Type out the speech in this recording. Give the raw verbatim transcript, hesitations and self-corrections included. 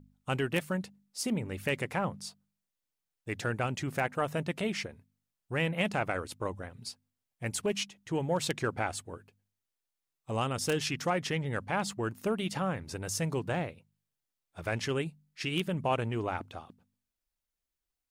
under different, seemingly fake accounts. They turned on two-factor authentication, ran antivirus programs, and switched to a more secure password. Alana says she tried changing her password thirty times in a single day. Eventually, she even bought a new laptop.